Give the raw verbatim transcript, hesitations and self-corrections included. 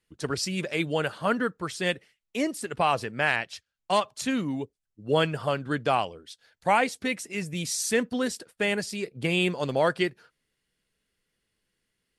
to receive a one hundred percent instant deposit match up to one hundred dollars. Prize Picks is the simplest fantasy game on the market.